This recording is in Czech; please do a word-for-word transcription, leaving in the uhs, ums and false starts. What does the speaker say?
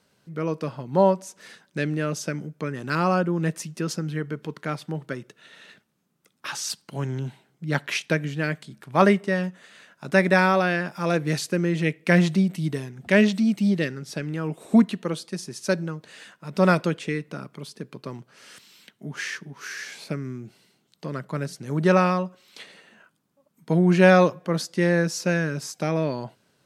Bylo toho moc, neměl jsem úplně náladu, necítil jsem, že by podcast mohl být aspoň jakž takž nějaký kvalitě a tak dále, ale věřte mi, že každý týden, každý týden jsem měl chuť prostě si sednout a to natočit a prostě potom už, už jsem to nakonec neudělal. Bohužel prostě se stalo